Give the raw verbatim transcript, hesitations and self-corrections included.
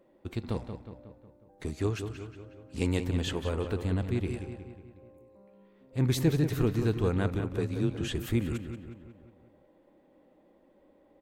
Και το, και ο γιος τους γεννιέται με σοβαρότατη αναπηρία. Εμπιστεύεται τη φροντίδα του ανάπηρου παιδιού του σε φίλους του.